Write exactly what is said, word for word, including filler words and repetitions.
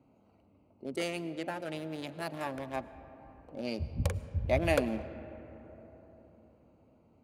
จริงๆกีตาร์ตัวนี้มีห้าทางนะครับนี่แก๊งหนึ่ง